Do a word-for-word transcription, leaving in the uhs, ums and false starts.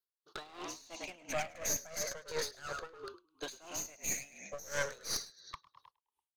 Band's second Darkness Spice produced album, The Sunset Tree, was released.